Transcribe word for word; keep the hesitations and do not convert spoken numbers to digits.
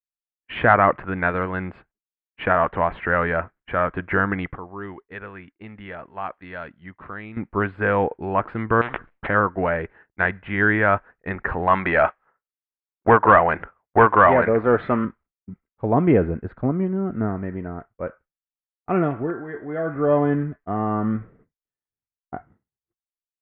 shout out to the Netherlands, shout out to Australia, shout out to Germany, Peru, Italy, India, Latvia, Ukraine, Brazil, Luxembourg, Paraguay, Nigeria, and Colombia. We're growing. We're growing. Yeah, those are some. Colombia isn't. Is Colombia new? No, maybe not. But I don't know. We're we we are growing. Um,